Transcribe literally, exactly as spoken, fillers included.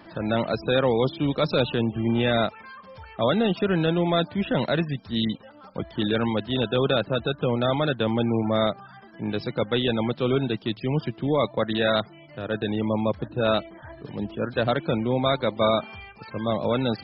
sannan a sayarwa wasu ƙasashen duniya. A wannan shirin na noma tushen arziki, wakilar Madina Dauda ta tattauna mana da manoma inda suka bayyana matsalolin da ke ci musu tuwo a ƙwarya tare da neman mafita domin ciyar da harkar noma gaba, musamman a wannan